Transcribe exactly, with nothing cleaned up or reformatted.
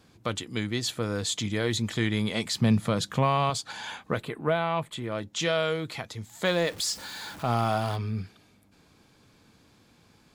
budget movies for the studios, including X-Men First Class, Wreck-It Ralph, G I Joe, Captain Phillips, um,